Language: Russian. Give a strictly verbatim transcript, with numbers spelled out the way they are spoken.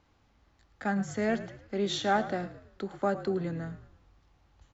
концерт ришата тухватуллина